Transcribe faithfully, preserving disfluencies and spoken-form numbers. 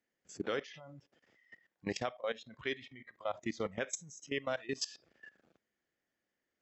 für Deutschland. Und ich habe euch eine Predigt mitgebracht, die so ein Herzensthema ist.